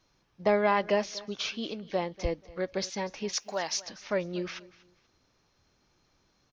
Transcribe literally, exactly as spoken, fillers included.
The ragas which he invented represent his quest for new